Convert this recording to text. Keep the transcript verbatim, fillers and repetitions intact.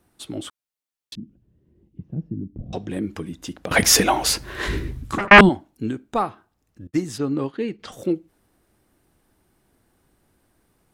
Et ça, c'est le problème politique par excellence. Comment ne pas déshonorer, tromper